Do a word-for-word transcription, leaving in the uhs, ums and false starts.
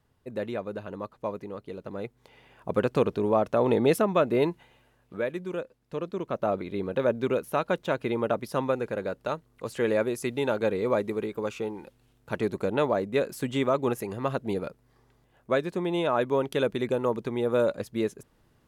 දැඩි අවධානමක් පවතිනවා කියලා තමයි අපට තොරතුරු වාර්තා වුණේ. මේ සම්බන්ධයෙන් වැඩිදුර තොරතුරු කතා කිරීමට වැඩිදුර සාකච්ඡා කිරීමට අපි සම්බන්ධ කරගත්තා ඕස්ට්‍රේලියාවේ සිඩ්නි නගරයේ වෛද්‍යවරයෙක් වශයෙන් කටයුතු කරන වෛද්‍ය සුජීවා ගුණසිංහ මහත්මියව. වෛද්‍යතුමිනි ආයුබෝවන් කියලා පිළිගන්න ඔබතුමියව එස් බී එස්